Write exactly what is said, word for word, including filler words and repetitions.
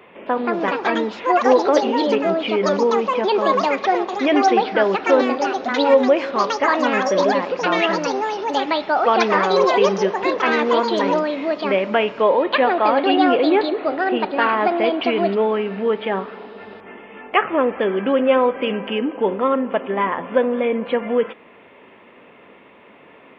Tông Bạc Ân, vua có ý định truyền ngôi cho con. Nhân dịp đầu xuân, vua mới họp các hoàng tử lại bảo rằng con nào tìm được thức ăn ngon lành để bày cỗ cho có ý nghĩa nhất thì ta sẽ truyền ngôi vua cho. Các hoàng tử đua nhau tìm kiếm của ngon vật lạ dâng lên cho vua.